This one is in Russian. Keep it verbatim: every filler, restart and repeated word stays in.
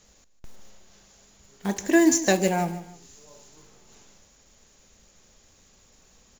открой инстаграм